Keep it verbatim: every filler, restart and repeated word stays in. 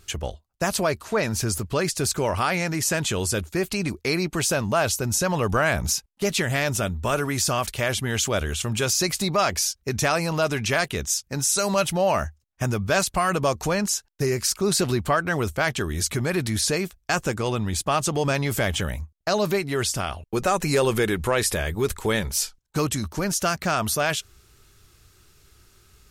That's why Quince is the place to score high-end essentials at fifty to eighty percent less than similar brands. Get your hands on buttery soft cashmere sweaters from just sixty bucks, Italian leather jackets, and so much more. And the best part about Quince, they exclusively partner with factories committed to safe, ethical, and responsible manufacturing. Elevate your style without the elevated price tag with Quince. Go to quince dot com slash